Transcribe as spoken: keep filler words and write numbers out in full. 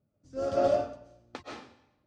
Sir.